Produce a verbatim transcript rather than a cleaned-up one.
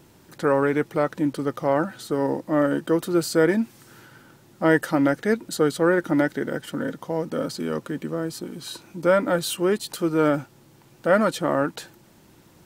They're already plugged into the car. So I go to the setting, I connect it, so it's already connected actually. It's called the C L K devices. Then I switch to the dyno chart